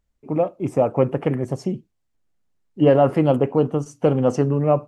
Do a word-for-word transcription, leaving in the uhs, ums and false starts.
película y se da cuenta que él no es así. Y él al final de cuentas termina siendo una